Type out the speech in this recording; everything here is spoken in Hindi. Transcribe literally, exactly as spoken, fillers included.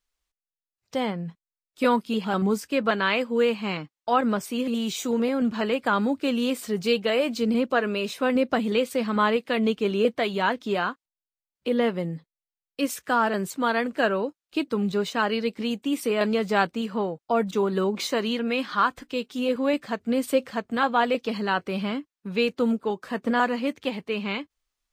टेन क्योंकि हम उसके बनाए हुए हैं और मसीह यीशु में उन भले कामों के लिए सृजे गए जिन्हें परमेश्वर ने पहले से हमारे करने के लिए तैयार किया। इलेवन इस कारण स्मरण करो कि तुम जो शारीरिक रीति से अन्य जाति हो और जो लोग शरीर में हाथ के किए हुए खतना से खतना वाले कहलाते हैं, वे तुमको खतना रहित कहते हैं।